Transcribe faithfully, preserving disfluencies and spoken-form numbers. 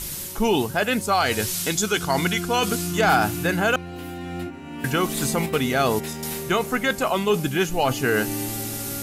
Cool, head inside. Into the comedy club? Yeah, then head up your jokes to somebody else. Don't forget to unload the dishwasher.